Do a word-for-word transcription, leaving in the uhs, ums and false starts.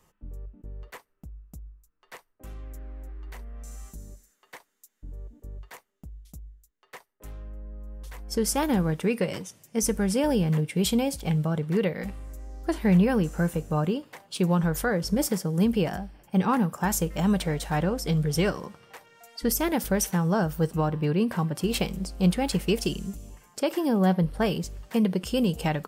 Susana Rodriguez is a Brazilian nutritionist and bodybuilder. With her nearly perfect body, she won her first Missus Olympia and Arnold Classic amateur titles in Brazil. Susana first found love with bodybuilding competitions in twenty fifteen, taking eleventh place in the bikini category.